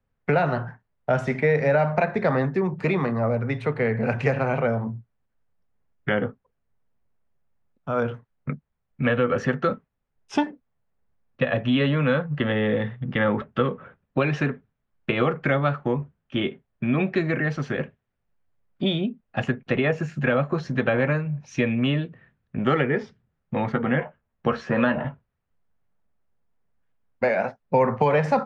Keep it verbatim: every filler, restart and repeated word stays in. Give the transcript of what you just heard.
plana. Así que era prácticamente un crimen haber dicho que, que la Tierra era redonda. Claro. A ver. Me toca, ¿cierto? Sí. Ya, aquí hay una que me, que me gustó. ¿Cuál es el peor trabajo que nunca querrías hacer? Y aceptarías ese trabajo si te pagaran cien mil dólares, vamos a poner, por semana. Veas, por, por esa